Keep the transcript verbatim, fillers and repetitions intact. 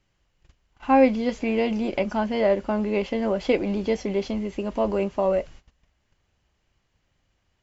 how religious leaders lead and counsel their congregations will shape religious relations in Singapore going forward